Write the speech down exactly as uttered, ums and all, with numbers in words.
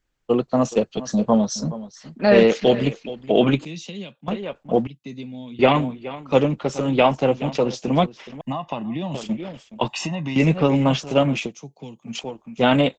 ağırlıkta nasıl yapacaksın? Yapamazsın. Evet. Ee, oblik, oblik şey yapmak, şey yapmak, oblik dediğim o yan, yan karın kasının yan tarafını yan çalıştırmak, çalıştırmak ne yapar biliyor musun? Biliyor musun? Aksine belini kalınlaştıran bir şey. Çok korkunç. korkunç. Yani